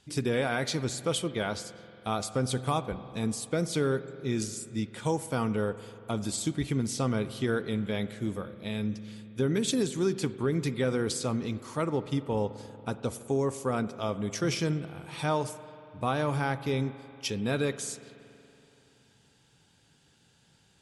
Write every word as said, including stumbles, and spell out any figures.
Today, I actually have a special guest, uh, Spencer Coppin. And Spencer is the co-founder of the Superhuman Summit here in Vancouver. And their mission is really to bring together some incredible people at the forefront of nutrition, health, biohacking, genetics.